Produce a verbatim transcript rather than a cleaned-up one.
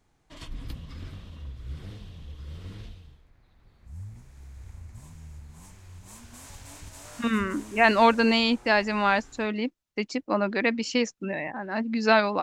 Hmm. Yani orada neye ihtiyacın var söyleyip seçip ona göre bir şey sunuyor yani. Hadi güzel olay.